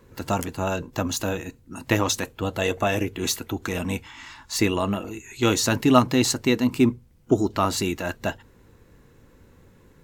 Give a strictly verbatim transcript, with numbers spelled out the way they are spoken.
että tarvitaan tämmöistä tehostettua tai jopa erityistä tukea, niin silloin joissain tilanteissa tietenkin puhutaan siitä, että